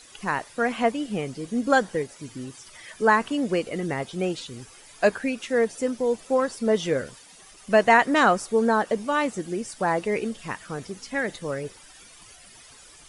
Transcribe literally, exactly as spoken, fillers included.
cat for a heavy-handed and bloodthirsty beast, lacking wit and imagination, a creature of simple force majeure. But that mouse will not advisedly swagger in cat-haunted territory.